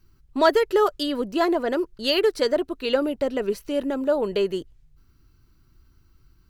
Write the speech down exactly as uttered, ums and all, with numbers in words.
మొదట్లో ఈ ఉద్యానవనం ఏడు చదరపు కిలోమీటర్ల విస్తీర్ణంలో ఉండేది.